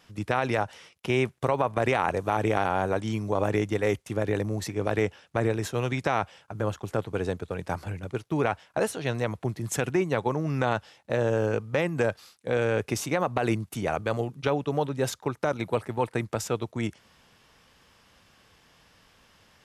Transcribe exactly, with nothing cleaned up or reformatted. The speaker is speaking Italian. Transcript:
d'Italia che prova a variare, varia la lingua, varia i dialetti, varia le musiche, varia, varia le sonorità. Abbiamo ascoltato per esempio Tony Tammaro in apertura, adesso ci andiamo appunto in Sardegna con una eh, band eh, che si chiama Valentia, abbiamo già avuto modo di ascoltarli qualche volta in passato qui